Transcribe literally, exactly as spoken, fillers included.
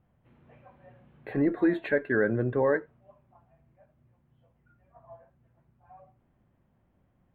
Can you please check your inventory?